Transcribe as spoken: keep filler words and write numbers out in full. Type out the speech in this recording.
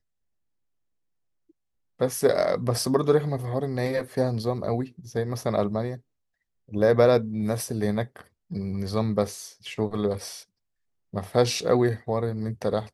بس بس برضه رخمة في حوار ان هي فيها نظام قوي زي مثلا المانيا، اللي هي بلد الناس اللي هناك نظام بس شغل بس، ما فيهاش قوي حوار ان انت رايح